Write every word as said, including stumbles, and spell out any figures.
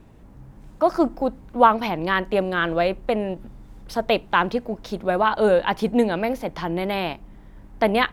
ก็คือกูวางแผนงานเตรียมงานไว้เป็นสเต็ปตามที่กูคิดไว้ว่าเอออาทิตย์หนึ่งอะแม่งเสร็จทันแน่ๆแต่เนี้ย